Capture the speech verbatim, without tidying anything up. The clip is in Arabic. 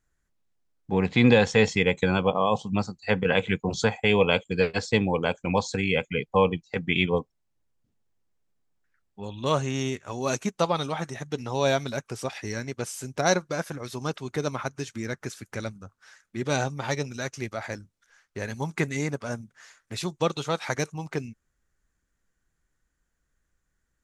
بروتين ده اساسي، لكن انا بقى اقصد مثلا تحب الاكل يكون صحي ولا اكل دسم ولا اكل مصري اكل ايطالي، بتحب ايه برضه؟ والله هو اكيد طبعا الواحد يحب ان هو يعمل اكل صحي يعني، بس انت عارف بقى في العزومات وكده ما حدش بيركز في الكلام ده. بيبقى اهم حاجة ان الاكل يبقى حلو. يعني ممكن ايه نبقى ن- نشوف برضو شوية حاجات ممكن